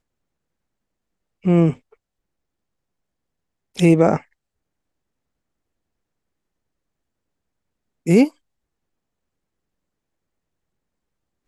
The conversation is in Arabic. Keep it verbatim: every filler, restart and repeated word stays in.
امم. ايه بقى؟ ايه؟